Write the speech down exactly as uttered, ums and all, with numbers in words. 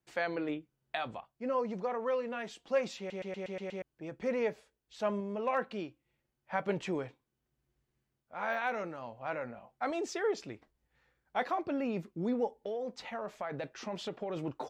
family ever. You know, you've got a really nice place here. Be a pity if some malarkey happened to it. I, I don't know. I don't know. I mean, seriously. I can't believe we were all terrified that Trump supporters would call